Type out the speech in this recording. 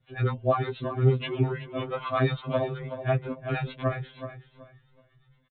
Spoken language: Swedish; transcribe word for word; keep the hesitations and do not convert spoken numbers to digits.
and appliance on jewelry of the highest quality at the best price.